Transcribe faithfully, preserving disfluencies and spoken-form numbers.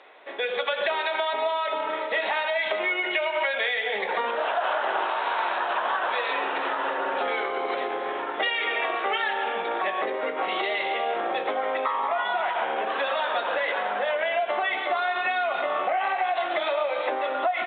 There's the vagina monologue. It had a huge opening.